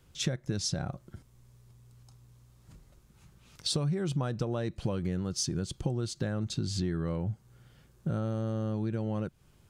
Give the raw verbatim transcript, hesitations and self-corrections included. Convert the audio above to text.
check this out. So here's my delay plugin. Let's see. Let's pull this down to zero. Uh, we don't want it.